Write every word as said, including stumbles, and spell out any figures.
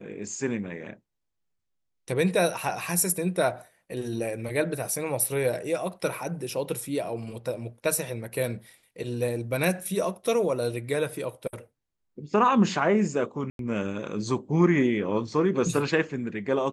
السينما يعني. طب انت ح- حاسس ان انت ال- المجال بتاع السينما المصريه ايه اكتر حد شاطر فيه او مت- مكتسح المكان؟ ال- البنات فيه اكتر ولا الرجاله فيه اكتر؟ بصراحة مش عايز أكون آه، ذكوري عنصري، بس أنا شايف إن الرجالة